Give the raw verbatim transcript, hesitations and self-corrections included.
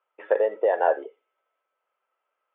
diferente a nadie.